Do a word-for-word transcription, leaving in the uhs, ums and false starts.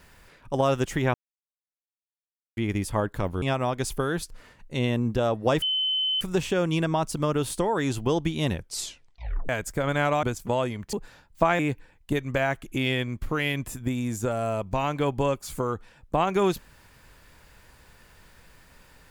a lot of the Treehouse via these hardcovers. Out on August first, and uh, wife of the show, Nina Matsumoto's stories will be in it. Yeah, it's coming out August volume two. Finally getting back in print these uh, Bongo books for Bongo's